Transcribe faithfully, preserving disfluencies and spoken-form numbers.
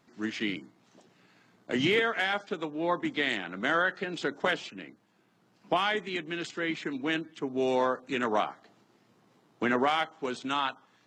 regime. A year after the war began, Americans are questioning why the administration went to war in Iraq, when Iraq was not